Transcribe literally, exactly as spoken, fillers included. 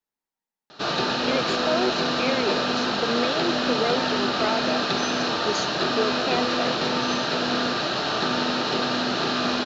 In exposed areas, the main corrosion product is glorkantite.